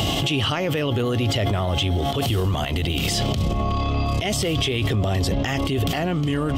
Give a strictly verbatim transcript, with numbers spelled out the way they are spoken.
High availability technology will put your mind at ease. S H A combines an active and a mirrored